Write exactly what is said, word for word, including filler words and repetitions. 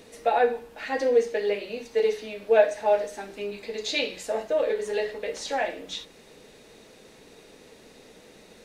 But I had always believed that if you worked hard at something you could achieve, so I thought it was a little bit strange.